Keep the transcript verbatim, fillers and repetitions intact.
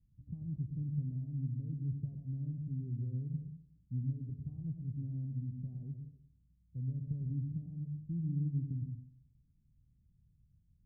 Come to sinful man, you've made yourself known through your word. You've made the promises known in Christ. And therefore we can, through you, we can